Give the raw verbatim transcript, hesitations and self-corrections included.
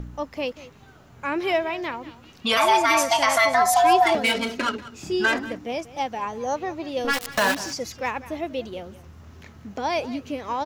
Okay, I'm here right now. Yes, I was doing set up She is the best ever. I love her videos. You should subscribe to her videos. But you can also